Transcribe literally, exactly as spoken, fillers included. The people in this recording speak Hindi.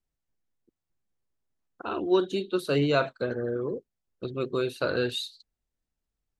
हाँ वो चीज तो सही आप कह रहे हो, उसमें कोई स-